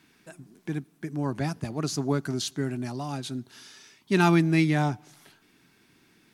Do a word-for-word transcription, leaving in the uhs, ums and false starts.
a bit, a bit more about that. What is the work of the Spirit in our lives? And, you know, in the uh,